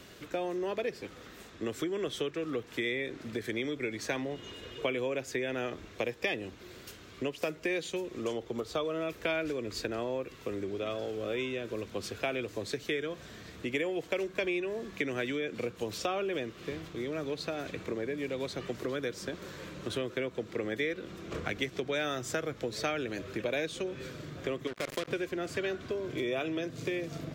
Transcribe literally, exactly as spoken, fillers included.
el mercado no aparece. No fuimos nosotros los que definimos y priorizamos cuáles obras se iban a, para este año. No obstante eso, lo hemos conversado con el alcalde, con el senador, con el diputado Bobadilla, con los concejales, los consejeros, y queremos buscar un camino que nos ayude responsablemente, porque una cosa es prometer y otra cosa es comprometerse. Nosotros queremos comprometer a que esto pueda avanzar responsablemente, y para eso tenemos que buscar fuentes de financiamiento, idealmente